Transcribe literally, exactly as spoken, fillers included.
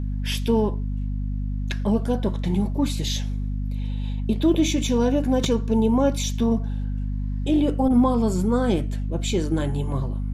что локоток-то не укусишь. И тут еще человек начал понимать, что или он мало знает, вообще знаний мало,